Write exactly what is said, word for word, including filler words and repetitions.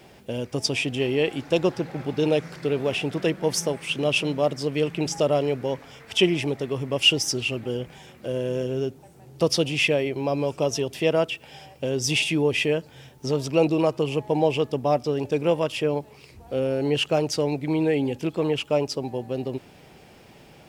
to, co się dzieje i tego typu budynek, który właśnie tutaj powstał przy naszym bardzo wielkim staraniu, bo chcieliśmy tego chyba wszyscy, żeby to, co dzisiaj mamy okazję otwierać, ziściło się ze względu na to, że pomoże to bardzo integrować się mieszkańcom gminy i nie tylko mieszkańcom, bo będą